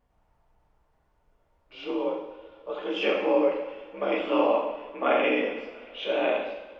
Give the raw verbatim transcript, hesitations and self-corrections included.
джой подключи пульт к моей зум мои икс шесть